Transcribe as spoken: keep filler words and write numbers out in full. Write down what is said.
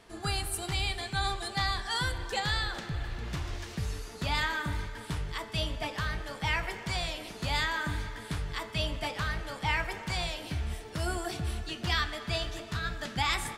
왼손에는 너무나 웃겨. Yeah, I think that I know everything. Yeah, I think that I know everything. Ooh, you got me thinking I'm the best.